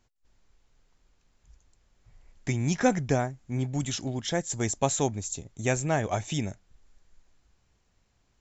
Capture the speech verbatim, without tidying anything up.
ты никогда не будешь улучшать свои способности я знаю афина